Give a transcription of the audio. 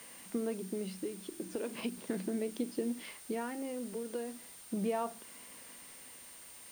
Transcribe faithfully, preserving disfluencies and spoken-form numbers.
Aslında gitmiştik sıra beklememek için. Yani burada bir hafta